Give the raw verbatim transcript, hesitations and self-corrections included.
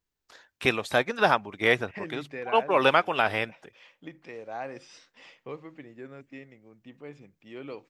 Que lo saquen de las hamburguesas, porque eso es puro Literal, problema con la gente. literal, es, esos pepinillos no tienen ningún tipo de sentido, lo